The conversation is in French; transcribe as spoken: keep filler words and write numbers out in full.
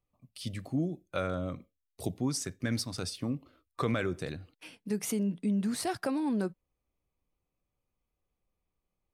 qui du coup euh, propose cette même sensation comme à l'hôtel. Donc c'est une, une douceur. Comment on